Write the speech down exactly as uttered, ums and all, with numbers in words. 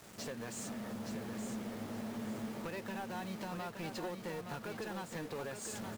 地点です。これから第にターンマークいち号艇高倉が先頭です。